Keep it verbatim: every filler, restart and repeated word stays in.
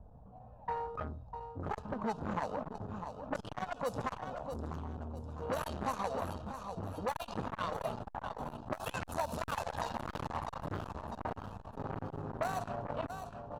Technical power, mechanical power, light power, white power, political power. But